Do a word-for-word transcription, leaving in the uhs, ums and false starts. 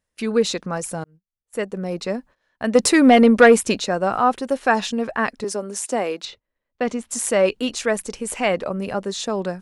"If you wish it, my son," said the Major, and the two men embraced each other after the fashion of actors on the stage. That is to say, each rested his head on the other's shoulder.